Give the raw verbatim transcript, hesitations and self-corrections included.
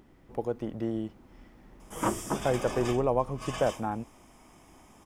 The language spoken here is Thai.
ปกติดีใครจะไปรู้หรอว่าเขาคิดแบบนั้น